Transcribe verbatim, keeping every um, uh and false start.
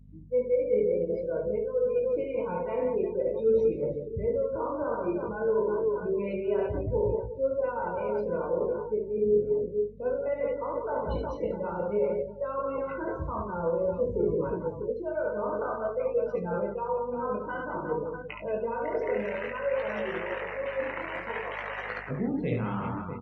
ဒီတိတ်တိတ်နေဆိုတော့ဘယ်လိုရင်းချင်းတွေဟာတိုင်းပြည်အတွက်အကျိုးရှိတယ်ဘယ်လိုကောင်းဆောင်တွေကျမတို့လူငယ်တွေကဖြစ်ဖို့ကြိုးစားရမယ်ဆိုတာကိုသိပြီးနေတယ်ဒါပေမဲ့ကောင်းဆောင်ဖြစ်ချင်တာတဲ့တာဝန်ထမ်းဆောင်တာပဲဖြစ်စေချင်ပါတယ်တချို့တော့ကောင်းဆောင်မသိလို့ချင်တာပဲတာဝန်ကမထမ်းဆောင်ဘူးအဲဒါလည်းဆိုရင်ကျမတို့ကအခုချိန်ဟာ